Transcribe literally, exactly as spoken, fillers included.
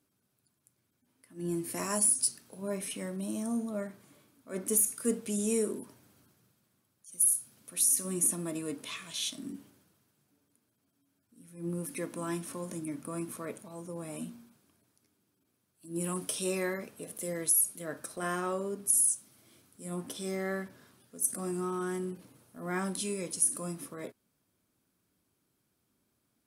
coming in fast, or if you're male, or or this could be you, just pursuing somebody with passion. You've removed your blindfold and you're going for it all the way. And you don't care if there's there are clouds. You don't care what's going on around you. You're just going for it.